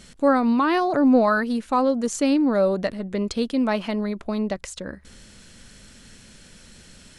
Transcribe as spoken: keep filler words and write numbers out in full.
For a mile or more, he followed the same road that had been taken by Henry Poindexter.